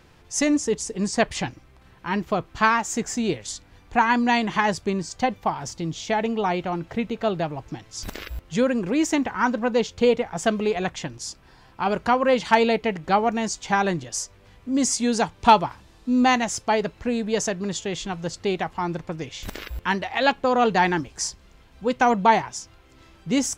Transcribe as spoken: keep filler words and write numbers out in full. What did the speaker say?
Since its inception and for past six years, Prime nine has been steadfast in shedding light on critical developments. During recent Andhra Pradesh State Assembly elections, our coverage highlighted governance challenges, misuse of power, menace by the previous administration of the state of Andhra Pradesh, and electoral dynamics. Without bias, this